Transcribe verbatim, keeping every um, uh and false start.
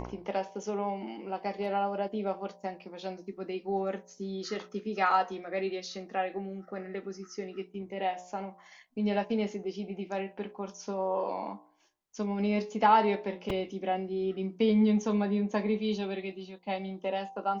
ti interessa solo mm, la carriera lavorativa, forse anche facendo tipo dei corsi, certificati, magari riesci a entrare comunque nelle posizioni che ti interessano. Quindi alla fine se decidi di fare il percorso, insomma, universitario è perché ti prendi l'impegno, insomma, di un sacrificio perché dici ok, mi interessa tanto